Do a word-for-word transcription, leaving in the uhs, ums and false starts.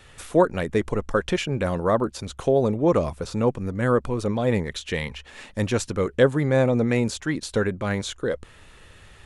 fortnight, they put a partition down Robertson's coal and wood office and opened the Mariposa Mining Exchange, and just about every man on the main street started buying scrip.